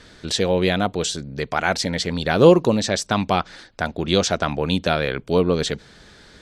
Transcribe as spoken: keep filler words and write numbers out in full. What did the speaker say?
el Segoviana, pues de pararse en ese mirador con esa estampa tan curiosa, tan bonita del pueblo, de ese